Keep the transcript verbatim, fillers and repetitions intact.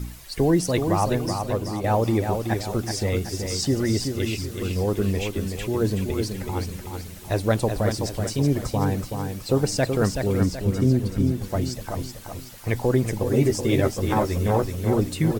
Stories like Robin's are the reality of what experts say is a serious issue for northern Michigan's tourism-based economy. As rental prices continue to climb, service sector employees continue to be priced out. And according to the latest data from Housing North, nearly two